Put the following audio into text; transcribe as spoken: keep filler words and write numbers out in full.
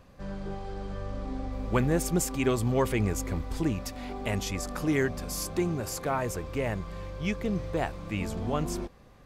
When this mosquito's morphing is complete and she's cleared to sting the skies again, you can bet these once